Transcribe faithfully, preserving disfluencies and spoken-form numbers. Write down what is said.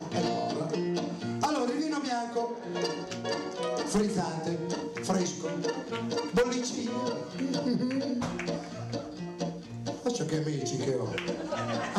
Allora, il vino bianco frizzante, fresco, bollicine, faccio che amici che ho.